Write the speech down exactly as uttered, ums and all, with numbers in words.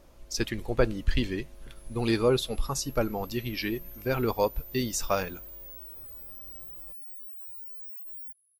C'est une compagnie privée, dont les vols sont principalement dirigés vers l'Europe et Israël.